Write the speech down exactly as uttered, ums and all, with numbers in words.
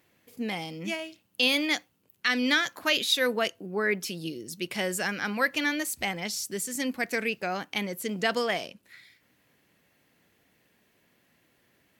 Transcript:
men. Yay. In, I'm not quite sure what word to use because I'm, I'm working on the Spanish. This is in Puerto Rico, and it's in double A.